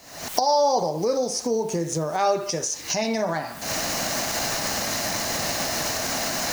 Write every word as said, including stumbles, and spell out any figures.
All the little school kids are out just hanging around.